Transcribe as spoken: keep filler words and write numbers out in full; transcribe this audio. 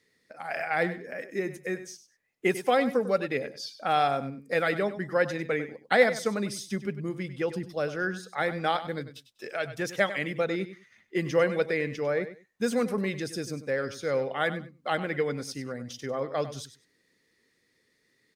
I, I it, it's it's fine for what it is, um, and I don't begrudge anybody. I have so many stupid movie guilty pleasures. I'm not going to uh, discount anybody enjoying what they enjoy. This one for me just isn't there, so I'm I'm going to go in the C range too. I'll, I'll just